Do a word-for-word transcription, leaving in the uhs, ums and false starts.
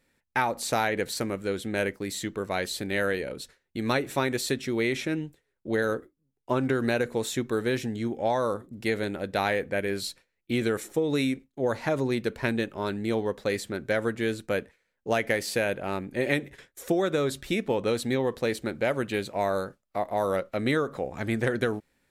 outside of some of those medically supervised scenarios. You might find a situation where under medical supervision, you are given a diet that is either fully or heavily dependent on meal replacement beverages. But like I said, um, and, and for those people, those meal replacement beverages are, are, are a, a miracle. I mean, they're, they're